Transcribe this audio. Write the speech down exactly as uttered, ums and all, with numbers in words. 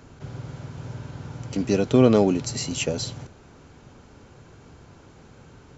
температура на улице сейчас